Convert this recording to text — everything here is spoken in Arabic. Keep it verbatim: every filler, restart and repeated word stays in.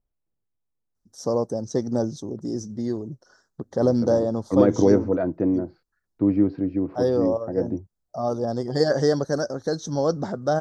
اتصالات يعني سيجنالز ودي اس بي والكلام ده مثلا يعني فايف جي الميكرويف و... والانتنس اتنين جي و3 جي و4 جي ايوه والحاجات يعني. دي. اه يعني هي هي ما كان- ما كانتش مواد بحبها